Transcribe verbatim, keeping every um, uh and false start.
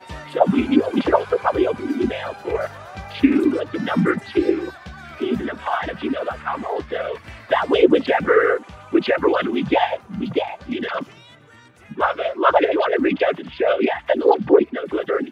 So we, you know, we should also probably open the email for two, like the number two, season of pod at gmail dot com also. That way, whichever, whichever one we get, we get, you know. Love it. Love it. If you want to reach out to the show, yeah, send a little voice note to us or